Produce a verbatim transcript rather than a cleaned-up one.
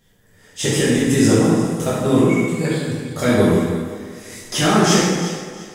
Şeker gittiği zaman tatlı olur, gider, kaybolur. Kâr